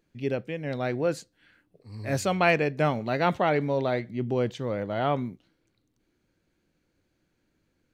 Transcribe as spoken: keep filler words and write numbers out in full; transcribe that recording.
get up in there. Like, what's mm. as somebody that don't like, I'm probably more like your boy Troy. Like, I'm